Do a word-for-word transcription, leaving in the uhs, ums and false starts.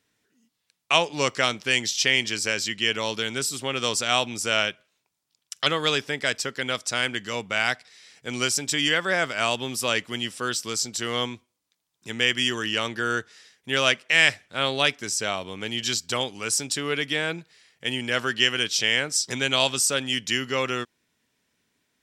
outlook on things changes as you get older. And this is one of those albums that I don't really think I took enough time to go back and listen to. You ever have albums like when you first listen to them and maybe you were younger and you're like, eh, I don't like this album. And you just don't listen to it again and you never give it a chance. And then all of a sudden you do go to